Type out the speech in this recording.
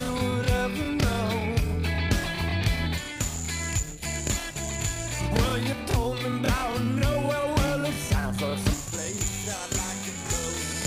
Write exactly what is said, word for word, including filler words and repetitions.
would ever know. Well, you told me about nowhere. Well, it sounds like